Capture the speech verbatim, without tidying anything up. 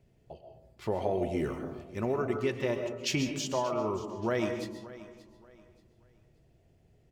for a whole year. In order to get that cheap starter rate,